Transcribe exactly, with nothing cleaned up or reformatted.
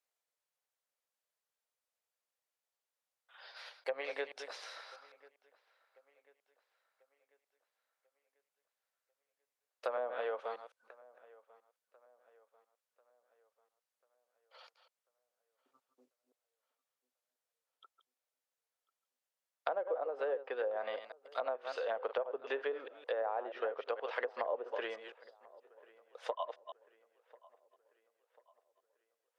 جميل جدا. تمام، ايوه فاهم. انا كو انا زيك كده يعني. انا في س- يعني كنت باخد ليفل آه، عالي شويه، كنت باخد حاجه اسمها اب ستريم.